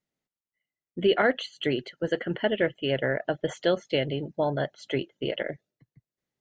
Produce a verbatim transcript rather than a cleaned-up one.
The Arch Street was a competitor theatre of the still-standing Walnut Street Theatre.